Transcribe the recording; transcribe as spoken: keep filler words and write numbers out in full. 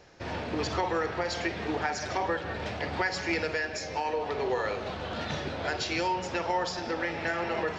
who has covered equestrian, who has covered equestrian events all over the world. And she owns the Horse in the Ring now, number